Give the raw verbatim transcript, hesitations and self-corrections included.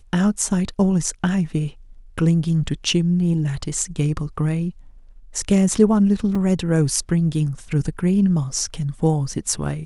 Outside all is ivy, clinging to chimney lattice gable grey. Scarcely one little red rose springing through the green moss can force its way.